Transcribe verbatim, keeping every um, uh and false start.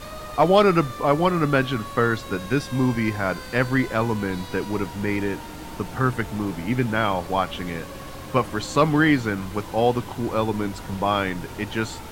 I wanted to I wanted to mention first that this movie had every element that would have made it the perfect movie, even now watching it. But for some reason, with all the cool elements combined, it just